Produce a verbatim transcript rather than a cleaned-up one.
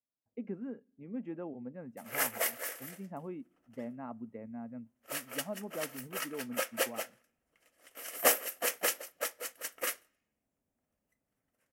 哎，可是你有没有觉得我们这样子讲话哈，我们经常会 then 啊不 then 啊这样子，讲话这么标准，你会觉得我们奇怪？